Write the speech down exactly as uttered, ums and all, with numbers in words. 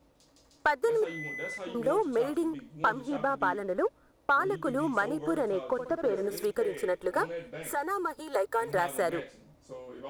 పద్దెనిమిదిలో మేడింగ్ పమ్హీబా పాలనలో పాలకులు మణిపూర్ అనే కొత్త పేరును స్వీకరించినట్లుగా సనామహి లైకాన్ రాశారు.